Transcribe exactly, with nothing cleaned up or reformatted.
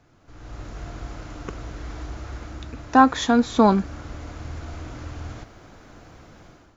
так шансон